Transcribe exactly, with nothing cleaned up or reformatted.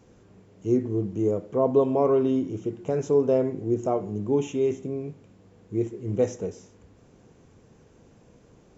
it would be a problem morally if it cancelled them without negotiating with investors